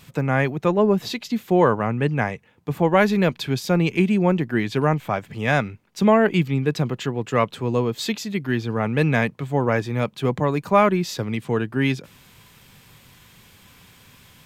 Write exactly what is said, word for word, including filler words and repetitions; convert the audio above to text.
the night with a low of sixty-four around midnight, before rising up to a sunny eighty-one degrees around five p.m. Tomorrow evening, the temperature will drop to a low of sixty degrees around midnight, before rising up to a partly cloudy seventy-four degrees.